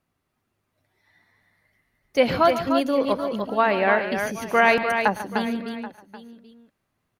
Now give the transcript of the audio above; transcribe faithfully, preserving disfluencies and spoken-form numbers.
The hot needle of inquiry is described as being